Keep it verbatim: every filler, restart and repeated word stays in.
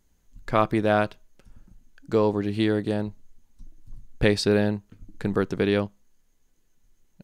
copy that, go over to here again, paste it in, convert the video.